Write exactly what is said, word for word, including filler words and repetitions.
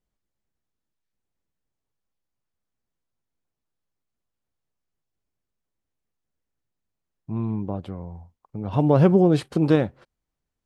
음, 맞아. 근데 한번 해보고는 싶은데